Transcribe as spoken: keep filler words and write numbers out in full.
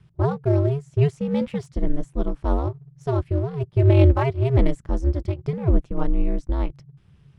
Well, girlies, you seem interested in this little fellow, so if you like, you may invite him and his cousin to take dinner with you on New Year's night.